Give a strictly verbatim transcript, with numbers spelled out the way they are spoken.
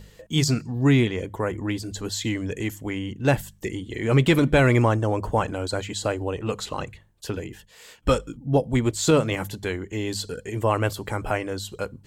isn't really a great reason to assume that if we left the E U, I mean, given bearing in mind no one quite knows, as you say, what it looks like to leave. But what we would certainly have to do is uh, environmental campaigners, uh,